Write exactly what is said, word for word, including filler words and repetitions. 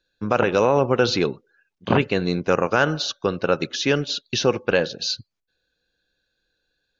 Em va regalar el Brasil, ric en interrogants, contradiccions i sorpreses.